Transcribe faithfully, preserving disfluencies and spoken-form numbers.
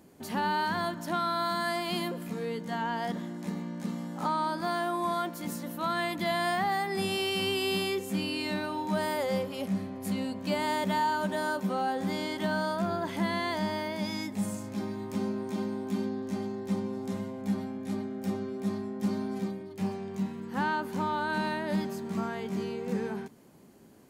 Have time for that. All I want is to find an easier way to get out of our little heads. Have hearts, my dear.